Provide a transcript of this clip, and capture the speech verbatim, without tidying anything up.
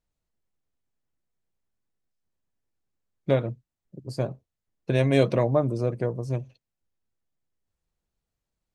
Claro. O sea, sería medio traumante saber qué va a pasar.